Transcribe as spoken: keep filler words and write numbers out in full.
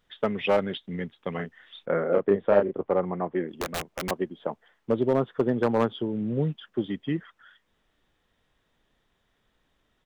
estamos já neste momento também uh, a pensar e preparar uma nova, uma nova edição. Mas o balanço que fazemos é um balanço muito positivo.